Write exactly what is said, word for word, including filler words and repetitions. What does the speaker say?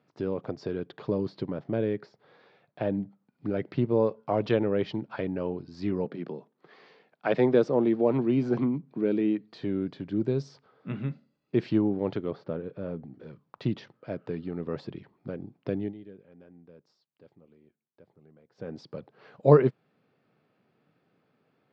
still considered close to mathematics. And like people, our generation, I know zero people. I think there's only one reason really to, to do this. Mm-hmm. If you want to go study, uh, uh, teach at the university, then then you need it, and then that's definitely definitely makes sense. But or if